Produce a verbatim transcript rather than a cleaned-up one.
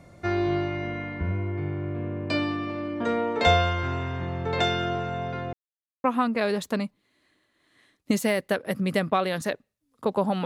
rahan käytöstä, niin, niin se, että, että miten paljon se koko homma